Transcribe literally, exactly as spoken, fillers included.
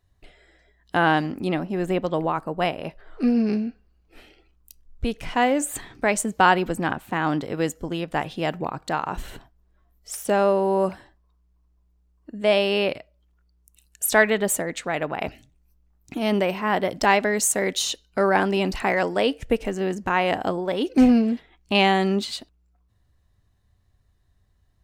Um, you know, he was able to walk away. Mm-hmm. Because Bryce's body was not found, it was believed that he had walked off. So they started a search right away. And they had divers search around the entire lake because it was by a lake. Mm-hmm. And